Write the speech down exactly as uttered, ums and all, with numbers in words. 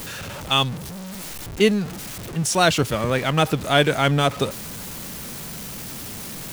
Um, in in slasher film, like I'm not the I, I'm not the